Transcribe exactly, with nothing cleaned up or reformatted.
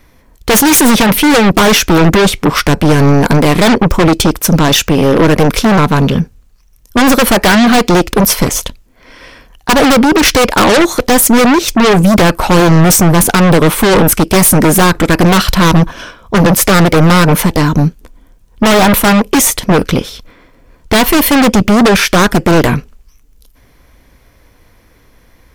Das ließe sich an vielen Beispielen durchbuchstabieren, an der Rentenpolitik zum Beispiel oder dem Klimawandel. Unsere Vergangenheit legt uns fest. Aber in der Bibel steht auch, dass wir nicht nur wiederkäuen müssen, was andere vor uns gegessen, gesagt oder gemacht haben und uns damit den Magen verderben. Neuanfang ist möglich. Dafür findet die Bibel starke Bilder.